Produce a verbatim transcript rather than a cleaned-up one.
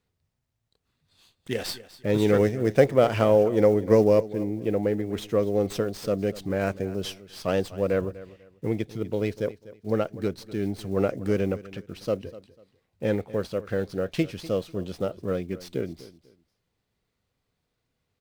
Yes. And, you know, we, we think about how, you know, we grow up and, you know, maybe we struggle in certain subjects, math, English, science, whatever, and we get to the belief that we're not good students, we're not good in a particular subject. And, of course, our parents and our teachers tell us we're just not really good students.